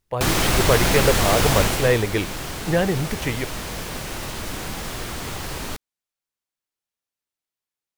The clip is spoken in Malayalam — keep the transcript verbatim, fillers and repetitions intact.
പരീക്ഷയ്ക്ക് പഠിക്കേണ്ട ഭാഗം മനസ്സിലായില്ലെങ്കിൽ ഞാൻ എന്ത് ചെയ്യും?